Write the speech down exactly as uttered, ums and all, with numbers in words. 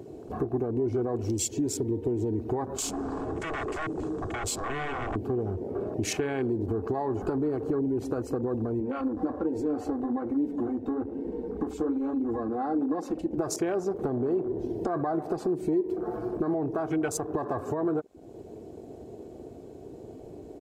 Procurador-Geral de Justiça, doutor Zanicotti, doutora Michele, doutor Cláudio, também aqui a Universidade Estadual de Maringá, na presença do magnífico reitor, professor Leandro Vanali, nossa equipe da CESA também, trabalho que está sendo feito na montagem dessa plataforma.